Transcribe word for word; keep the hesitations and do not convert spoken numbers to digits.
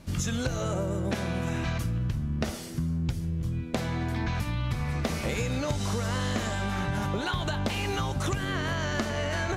to love. Ain't no crime, Lord, there ain't no crime